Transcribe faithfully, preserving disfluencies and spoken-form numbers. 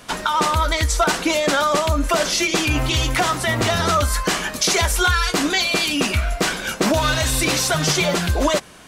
On its fucking own, for Shiki comes and goes, just like me. Wanna see some shit with